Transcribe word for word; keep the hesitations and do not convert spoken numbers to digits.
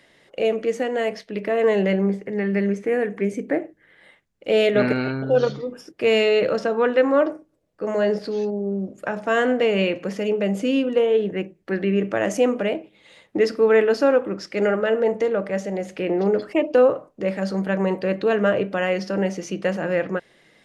empiezan a explicar en el del, mis- en el del misterio del príncipe eh, lo que pasó Mm, Horcrux, que, o sea, Voldemort, como en su afán de pues ser invencible y de pues vivir para siempre, descubre los Horcrux, que normalmente lo que hacen es que en un objeto dejas un fragmento de tu alma y para esto necesitas saber más.